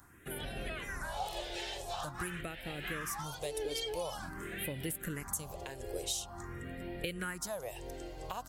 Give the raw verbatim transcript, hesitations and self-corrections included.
The Bring Back Our Girls movement was born from this collective anguish. In Nigeria, Act